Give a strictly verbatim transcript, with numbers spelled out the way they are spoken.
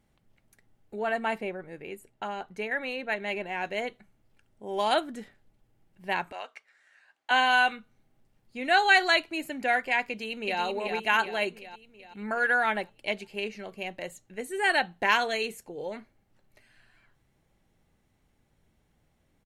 One of my favorite movies. Uh, Dare Me by Megan Abbott. Loved that book. Um, you know I like me some dark academia, academia where we got, like, academia. murder on an educational campus. This is at a ballet school.